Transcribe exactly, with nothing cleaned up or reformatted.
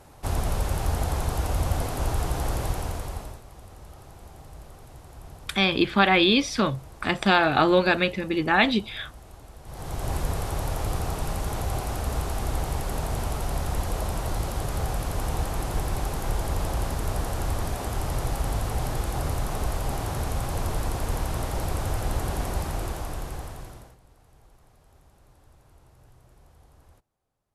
É, e fora isso, essa alongamento e mobilidade,